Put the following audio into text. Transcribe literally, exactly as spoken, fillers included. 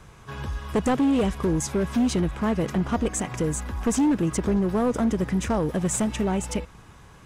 The W E F calls for a fusion of private and public sectors, presumably to bring the world under the control of a centralized tech